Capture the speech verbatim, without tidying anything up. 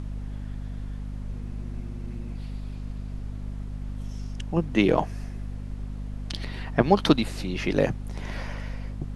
Oddio, è molto difficile.